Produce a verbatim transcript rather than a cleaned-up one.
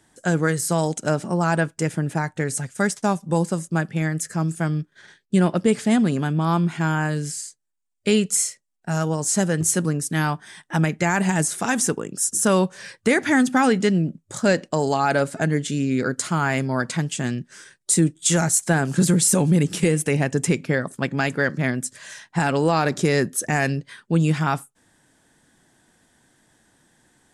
a result of a lot of different factors. Like, first off, both of my parents come from, you know, a big family. My mom has eight, uh, well, seven siblings now, and my dad has five siblings. So their parents probably didn't put a lot of energy or time or attention to just them because there were so many kids they had to take care of. Like, my grandparents had a lot of kids, and when you have